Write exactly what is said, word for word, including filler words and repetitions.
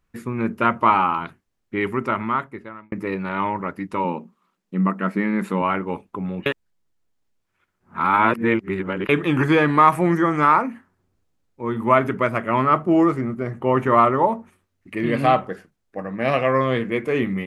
es una etapa que disfrutas más que solamente nadar un ratito en vacaciones o algo como ah, del que vale. Eh, Inclusive es más funcional o igual te puedes sacar un apuro si no tienes coche o algo y que digas, Ujú. ah, pues por lo menos agarro una bicicleta y me